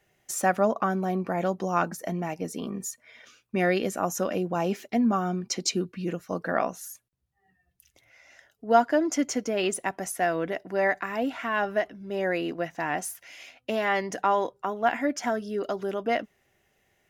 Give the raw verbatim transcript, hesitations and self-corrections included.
several online bridal blogs and magazines. Mary is also a wife and mom to two beautiful girls. Welcome to today's episode where I have Mary with us, and I'll I'll let her tell you a little bit